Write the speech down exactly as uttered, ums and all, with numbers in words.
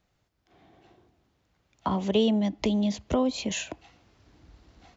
а время ты не спросишь